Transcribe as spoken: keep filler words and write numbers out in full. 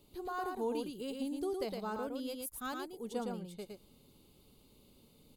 ઠમાર હોળી એ હિન્દુ તહેવારોની એક સ્થાનિક ઉજવણી છે.